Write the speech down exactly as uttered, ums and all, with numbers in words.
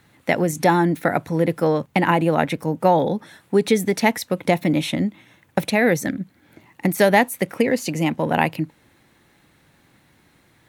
that was done for a political and ideological goal, which is the textbook definition of terrorism. And so that's the clearest example that I can